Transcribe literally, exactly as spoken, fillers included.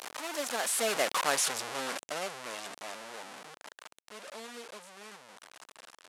Paul does not say that Christ was born of man and woman, but only of woman.